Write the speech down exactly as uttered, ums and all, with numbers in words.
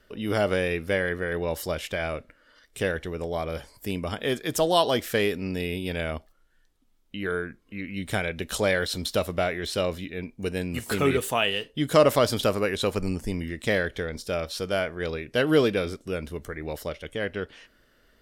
You have a very, very well fleshed out character with a lot of theme behind it. It's a lot like Fate in the, you know, you're, you, you kind of declare some stuff about yourself in, within you the codify of, it. You codify some stuff about yourself within the theme of your character and stuff. So that really, that really does lend to a pretty well fleshed out character.